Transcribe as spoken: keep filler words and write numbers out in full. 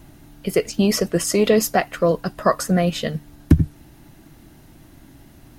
is its use of the pseudospectral approximation.